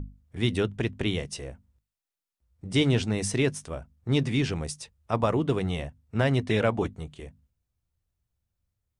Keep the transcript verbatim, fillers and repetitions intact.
ведет предприятие. Денежные средства, недвижимость, оборудование, нанятые работники.